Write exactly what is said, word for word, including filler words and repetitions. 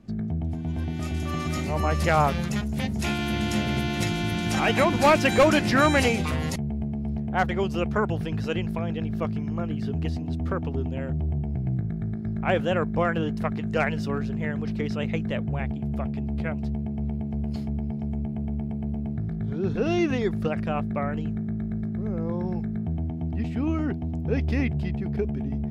Oh my God. I don't want to go to Germany! I have to go to the purple thing because I didn't find any fucking money, so I'm guessing there's purple in there. I have that or Barn of the fucking dinosaurs in here, in which case I hate that wacky fucking cunt. Oh, hi there, fuck off, Barney. Oh, you sure? I can't keep you company.